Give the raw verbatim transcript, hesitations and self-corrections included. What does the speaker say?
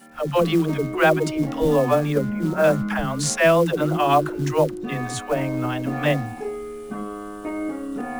Her body, with a gravity pull of only a few earth pounds, sailed in an arc and dropped near the swaying line of men.